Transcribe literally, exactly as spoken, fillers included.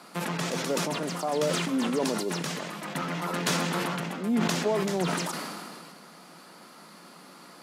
ativação fala o idioma do adversário. E isto pode não